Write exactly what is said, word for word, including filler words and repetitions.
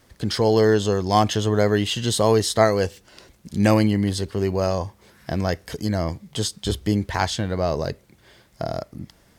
controllers or launchers or whatever, you should just always start with knowing your music really well and like, you know, just, just being passionate about like uh,